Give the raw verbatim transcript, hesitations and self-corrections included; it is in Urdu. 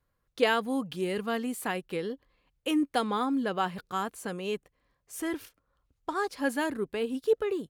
کیا وہ گیئر والی سائیکل ان تمام لواحقات سمیت صرف پانچ ہزار روپے ہی کی پڑی؟